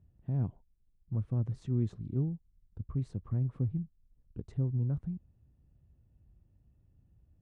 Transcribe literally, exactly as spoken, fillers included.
How? My father seriously ill? The priests are praying for him, but tell me nothing?